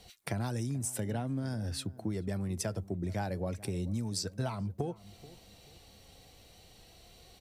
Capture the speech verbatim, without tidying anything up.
canale Instagram su cui abbiamo iniziato a pubblicare qualche news lampo.